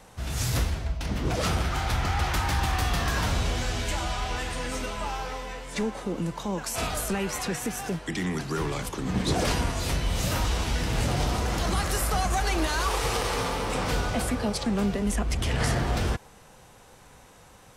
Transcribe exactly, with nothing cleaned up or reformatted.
You're caught in the cogs, slaves to a system. We're dealing with real-life criminals. I'd like to start running now! Every girl from London is out to kill us.